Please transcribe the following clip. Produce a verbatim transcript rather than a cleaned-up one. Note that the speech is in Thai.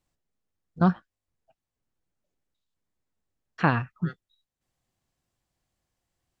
เนาะค่ะ